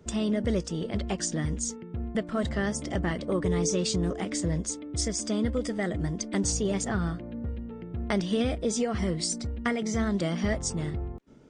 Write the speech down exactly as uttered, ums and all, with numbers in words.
Sustainability and Excellence, the podcast about organizational excellence, sustainable development, and C S R. And here is your host, Alexander Hertzner.